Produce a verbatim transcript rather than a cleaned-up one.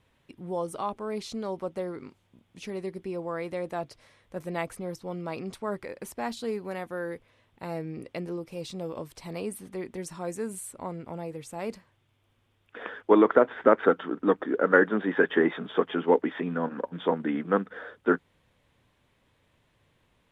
was operational, but there surely there could be a worry there that, that the next nearest one mightn't work, especially whenever um, in the location of, of Tennies there, there's houses on, on either side. Well, look, that's that's it. Look, emergency situations such as what we've seen on, on Sunday evening, they're